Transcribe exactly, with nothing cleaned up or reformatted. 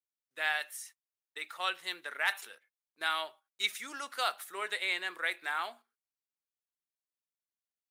that they called him the Rattler. Now, if you look up Florida A and M right now,